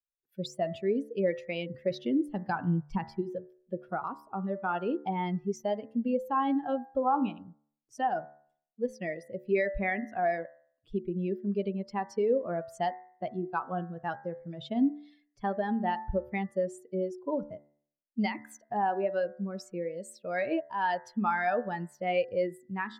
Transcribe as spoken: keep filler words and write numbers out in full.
For centuries, Eritrean Christians have gotten tattoos of the cross on their body, and he said it can be a sign of belonging. So, listeners, if your parents are keeping you from getting a tattoo or upset that you got one without their permission, tell them that Pope Francis is cool with it. Next, uh, we have a more serious story. Uh, tomorrow, Wednesday, is National